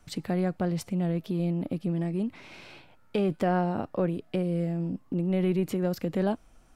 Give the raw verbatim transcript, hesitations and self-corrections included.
Sikariak Palestinarekin ekimenakin. Eta hori, e, nik nire iritzik dauzketela,